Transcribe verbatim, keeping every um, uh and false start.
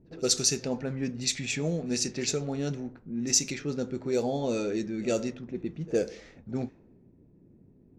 Parce que c'était en plein milieu de discussion, mais c'était le seul moyen de vous laisser quelque chose d'un peu cohérent, heu, et de garder toutes les pépites, donc